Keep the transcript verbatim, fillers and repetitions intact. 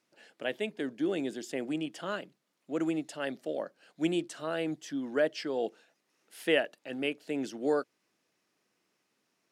But I think they're doing is they're saying we need time. What do we need time for? We need time to retrofit and make things work